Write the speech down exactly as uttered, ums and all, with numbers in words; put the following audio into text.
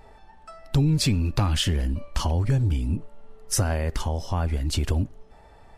东晋大诗人陶渊明在《桃花源记》中